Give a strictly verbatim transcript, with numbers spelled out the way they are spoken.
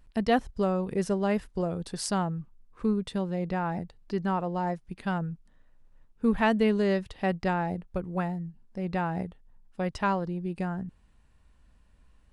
A death blow is a life blow to some, who till they died did not alive become, who had they lived had died, but when they died, vitality begun.